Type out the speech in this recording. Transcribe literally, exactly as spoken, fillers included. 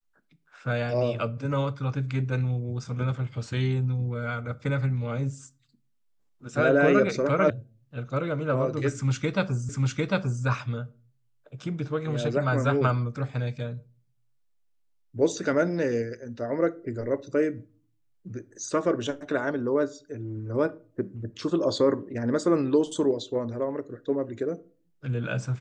فيعني اه. قضينا وقت لطيف جدا، وصلينا في الحسين ولفينا في المعز. بس لا لا، القاهرة هي بصراحة. القاهرة القاهرة جميلة اه برضو، بس جد. مشكلتها في بس مشكلتها في الزحمة. أكيد بتواجه هي مشاكل مع زحمة الزحمة موت. لما تروح هناك يعني. بص كمان، آه، انت عمرك جربت طيب ب- السفر بشكل عام، اللي هو اللي هو بتشوف الآثار، يعني مثلا الأقصر وأسوان، هل عمرك رحتهم قبل كده؟ للأسف.